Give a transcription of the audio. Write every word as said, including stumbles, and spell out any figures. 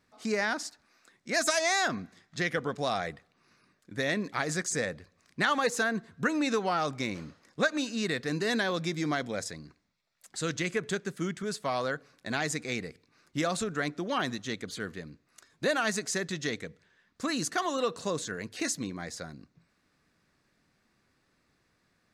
he asked. "Yes, I am," Jacob replied. Then Isaac said, "Now, my son, bring me the wild game. Let me eat it, and then I will give you my blessing." So Jacob took the food to his father, and Isaac ate it. He also drank the wine that Jacob served him. Then Isaac said to Jacob, "Please come a little closer and kiss me, my son."